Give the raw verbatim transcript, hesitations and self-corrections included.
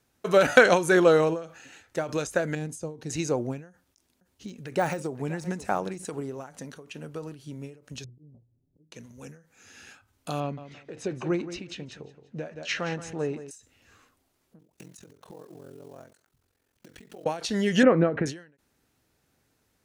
But Jose Loyola, God bless that man. So, because he's a winner. He, the guy has a winner's mentality. So what he lacked in coaching ability, he made up and just freaking winner. Um, it's a great teaching tool that, that translates into the court where you're like, the people watching you, you don't know because you're in